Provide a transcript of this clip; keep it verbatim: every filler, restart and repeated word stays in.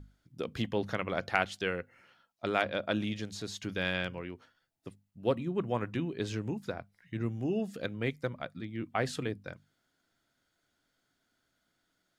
the people kind of attach their alle- allegiances to them, or you. The, what you would want to do is remove that. You remove and make them. You isolate them.